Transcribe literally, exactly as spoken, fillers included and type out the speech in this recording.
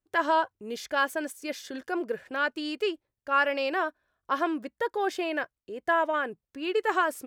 तः निष्कासनस्य शुल्कं गृह्णातीति कारणेन अहं वित्तकोषेन एतावान् पीडितः अस्मि।